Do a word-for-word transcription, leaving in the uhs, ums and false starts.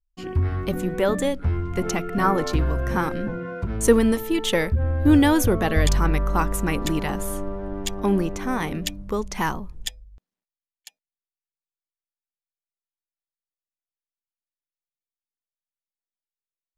If you build it, the technology will come. So in the future, who knows where better atomic clocks might lead us? Only time will tell.